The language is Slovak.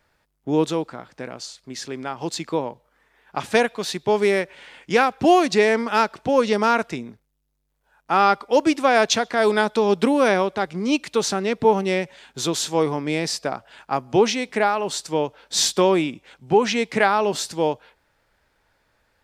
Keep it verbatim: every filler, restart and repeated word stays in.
V úvodzovkách teraz myslím na hocikoho. A Ferko si povie, ja pôjdem, ak pôjde Martin. A ak obidvaja čakajú na toho druhého, tak nikto sa nepohne zo svojho miesta. A Božie kráľovstvo stojí. Božie kráľovstvo